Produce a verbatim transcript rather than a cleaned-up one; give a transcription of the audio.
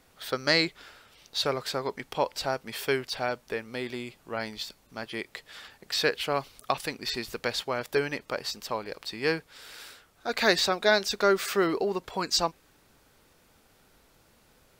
for me. So like I said, I've got my pot tab, my food tab, then melee, ranged, magic, et cetera. I think this is the best way of doing it, but it's entirely up to you. Okay, so I'm going to go through all the points I'm